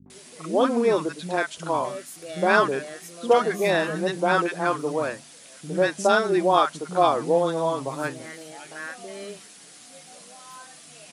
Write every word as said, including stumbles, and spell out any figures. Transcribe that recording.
One wheel of the detached car bounded, struck again, and then bounded out of the way. The men silently watched the car rolling along behind them.